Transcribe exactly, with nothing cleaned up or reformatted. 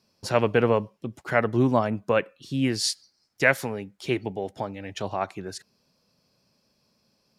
have a bit of a crowded blue line, but he is definitely capable of playing N H L hockey this